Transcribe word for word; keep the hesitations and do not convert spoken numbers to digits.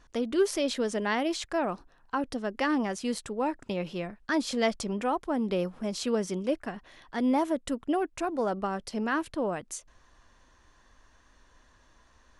They do say she was an Irish girl, out of a gang as used to work near here, and she let him drop one day when she was in liquor, and never took no trouble about him afterwards.